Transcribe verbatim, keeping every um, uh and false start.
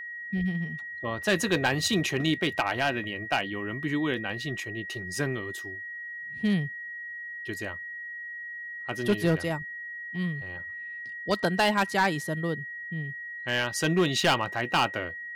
嗯，是吧？在这个男性权利被打压的年代，有人必须为了男性权利挺身而出。嗯，就这样，他真的 就, 就只有这样。嗯，哎呀，我等待他加以申论。嗯，哎呀，申论一下嘛，台大的。